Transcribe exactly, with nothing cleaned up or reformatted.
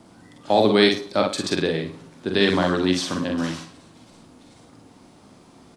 all the way up to today, the day of my release from Emory.